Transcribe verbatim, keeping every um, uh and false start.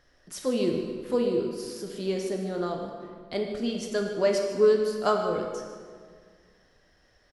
It's for you, for you, Sofia Semyonova, and please don't waste words over it.